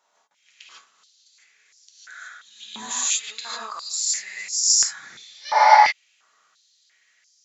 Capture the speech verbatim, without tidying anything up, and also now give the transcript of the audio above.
Что оказывается?